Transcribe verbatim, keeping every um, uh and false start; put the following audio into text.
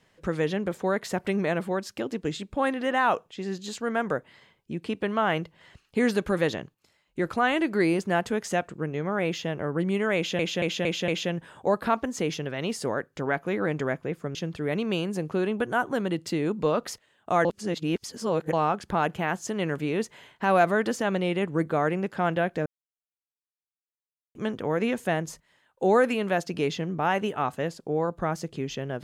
provision before accepting Manafort's guilty plea. She pointed it out. She says, just remember, you keep in mind, here's the provision. Your client agrees not to accept remuneration or remuneration or compensation of any sort, directly or indirectly, from through any means, including but not limited to books, articles, blogs, podcasts, and interviews, however disseminated regarding the conduct of or the offense or the investigation by the office or prosecution of